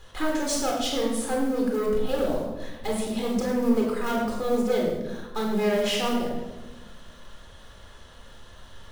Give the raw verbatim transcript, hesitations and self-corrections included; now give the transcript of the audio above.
Patrick saw Chen suddenly grew pale, as he had done when the crowd closed in on Vereshchagin.